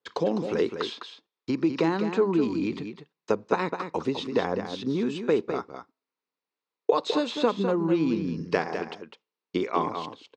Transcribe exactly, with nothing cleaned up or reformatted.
cornflakes, he began to read the back of his dad's newspaper. "What's a submarine, Dad?" he asked.